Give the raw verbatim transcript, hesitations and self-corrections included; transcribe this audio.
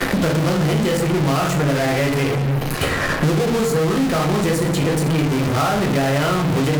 प्रतिबंध हैं जैसे कि मार्च में लगाए गए थे। लोगों को जरूरी कामों जैसे चिकित्सकीय देखभाल, व्यायाम, भोजन